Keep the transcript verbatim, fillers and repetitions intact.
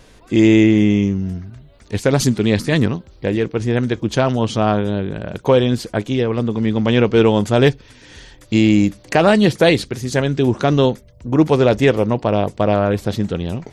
Y esta es la sintonía de este año, ¿no? Que ayer precisamente escuchábamos a, a Coherence aquí hablando con mi compañero Pedro González. Y cada año estáis precisamente buscando grupos de la tierra, ¿no? Para, para esta sintonía, ¿no?